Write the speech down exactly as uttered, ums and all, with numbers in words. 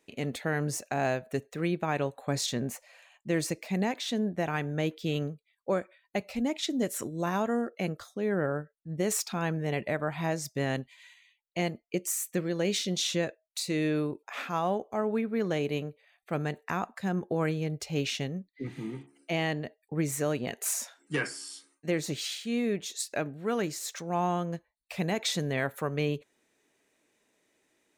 in terms of the three vital questions, there's a connection that I'm making, or a connection that's louder and clearer this time than it ever has been. And it's the relationship to how are we relating from an outcome orientation mm-hmm. and resilience. Yes. There's a huge, a really strong connection there for me.